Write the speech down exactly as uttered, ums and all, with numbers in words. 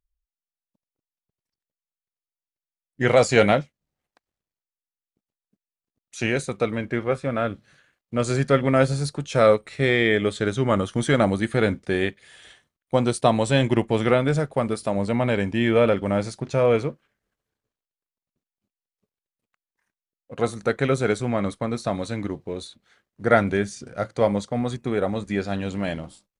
Irracional. Sí, es totalmente irracional. No sé si tú alguna vez has escuchado que los seres humanos funcionamos diferente cuando estamos en grupos grandes a cuando estamos de manera individual. ¿Alguna vez has escuchado eso? Resulta que los seres humanos cuando estamos en grupos grandes actuamos como si tuviéramos diez años menos.